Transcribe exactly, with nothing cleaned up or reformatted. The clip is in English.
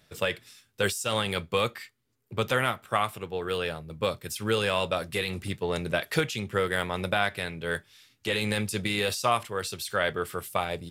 If like they're selling a book, but they're not profitable really on the book. It's really all about getting people into that coaching program on the back end or getting them to be a software subscriber for five